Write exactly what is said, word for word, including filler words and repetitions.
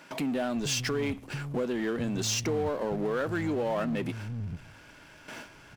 walking down the street, whether you're in the store or wherever you are, maybe